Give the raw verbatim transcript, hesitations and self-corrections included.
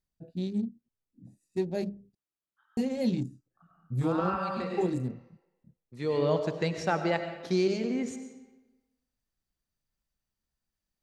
que você vai ter eles. Violão ah, é que coisa. Violão, você tem que saber aqueles